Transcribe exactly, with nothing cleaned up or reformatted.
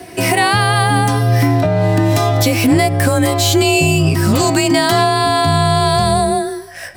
hrách, těch nekonečných hlubinách.